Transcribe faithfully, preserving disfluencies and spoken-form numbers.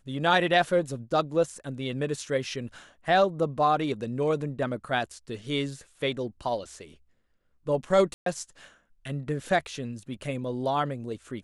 The united efforts of Douglas and the administration held the body of the Northern Democrats to his fatal policy, though protests and defections became alarmingly frequent.